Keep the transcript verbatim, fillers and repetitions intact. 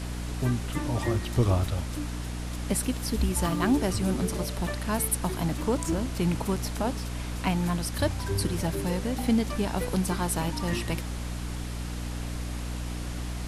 und auch als Berater. Es gibt zu dieser Langversion unseres Podcasts auch eine kurze, den Kurzpod. Ein Manuskript zu dieser Folge findet ihr auf unserer Seite Spekt